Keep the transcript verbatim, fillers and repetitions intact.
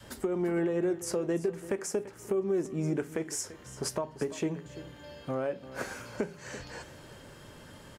firmware related, so they did fix it. Firmware is easy to fix, so stop bitching, alright?